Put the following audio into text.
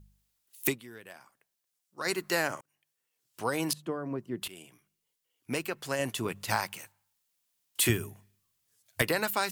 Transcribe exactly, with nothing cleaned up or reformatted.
Figure it out. Write it down. Brainstorm with your team. Make a plan to attack it. Two, identify